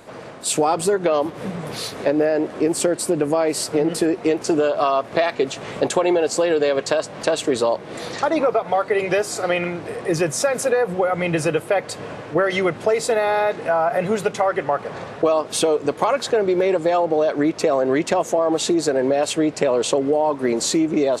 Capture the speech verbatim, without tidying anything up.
swabs their gum, and then inserts the device into into the uh, package, and twenty minutes later they have a test test result. How do you go about marketing this? I mean, is it sensitive? I mean, does it affect where you would place an ad, uh, and who's the target market? Well, so the product's going to be made available at retail, in retail pharmacies and in mass retailers, so Walgreens, C V S,